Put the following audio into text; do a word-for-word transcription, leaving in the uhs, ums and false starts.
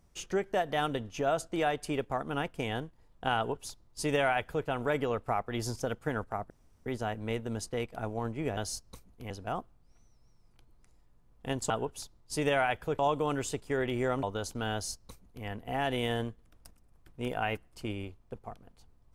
restrict that down to just the I T department, I can. Uh, whoops. See there, I clicked on regular properties instead of printer properties. I made the mistake I warned you guys about. And so, uh, whoops. See there, I click, I'll go under security here on all this mess and add in the I T department.